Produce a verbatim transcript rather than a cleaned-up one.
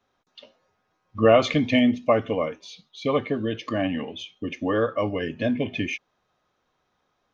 Grass contains phytoliths, silica-rich granules, which wear away dental tissue.